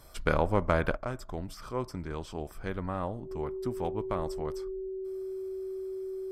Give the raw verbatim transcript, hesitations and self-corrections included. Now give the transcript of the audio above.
Spel waarbij de uitkomst grotendeels of helemaal door toeval bepaald wordt.